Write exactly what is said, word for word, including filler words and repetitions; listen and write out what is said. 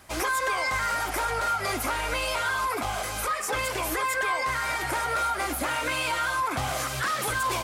Come on, come on and turn me on. Touch me, set me alive. Come on and turn me on.